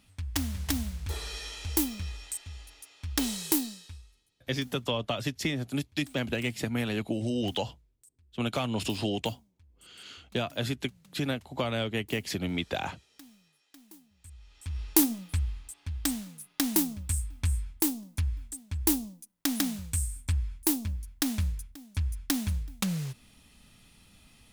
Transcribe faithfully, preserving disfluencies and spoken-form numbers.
Ja sitten tuota, sit siinä, että nyt, nyt meidän pitää keksiä meille joku huuto. Semmoinen kannustushuuto. Ja, ja sitten siinä kukaan ei oikein keksinyt mitään.